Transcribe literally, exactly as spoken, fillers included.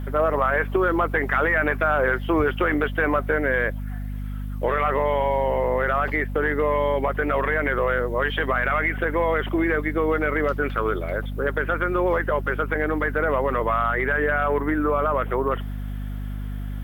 Eta berba, ez du ematen kalean eta ez du, ez du hainbeste ematen e, horrelako erabaki historiko baten aurrean edo e, oixe, ba, erabakitzeko eskubide eukiko duen herri baten zaudela, ez? Baina pensatzen dugu baita, o pensatzen genuen baita ere, ba, bueno, ba, iraia hurbildu ala, ba, seguru